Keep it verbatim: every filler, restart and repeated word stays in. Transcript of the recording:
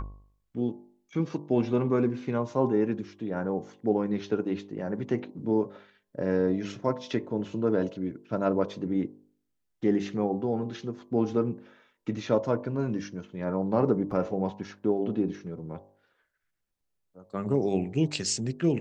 Bu tüm futbolcuların böyle bir finansal değeri düştü. Yani o futbol oynayışları değişti. Yani bir tek bu e, Yusuf Akçiçek konusunda belki bir Fenerbahçe'de bir gelişme oldu. Onun dışında futbolcuların gidişatı hakkında ne düşünüyorsun? Yani onlar da bir performans düşüklüğü oldu diye düşünüyorum ben. Ya kanka oldu, kesinlikle oldu.